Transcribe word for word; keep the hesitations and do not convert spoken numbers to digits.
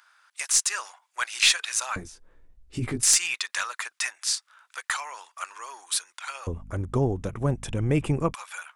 Yet still, when he shut his eyes, he could see the delicate tints, the coral and rose and pearl and gold that went to the making up of her.